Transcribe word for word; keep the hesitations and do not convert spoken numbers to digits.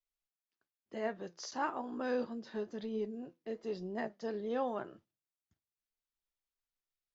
Dêr wurdt sa onmeugend hurd riden, it is net te leauwen.